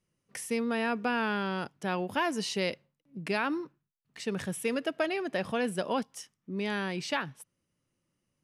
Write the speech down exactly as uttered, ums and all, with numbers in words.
מקסים היה בתערוכה הזה שגם כשמכסים את הפנים, אתה יכול לזהות מי האישה.